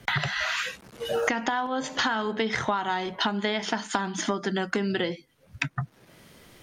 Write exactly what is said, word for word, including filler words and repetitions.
Gadawodd pawb eu chwarae pan ddeallasant fod yno Gymry.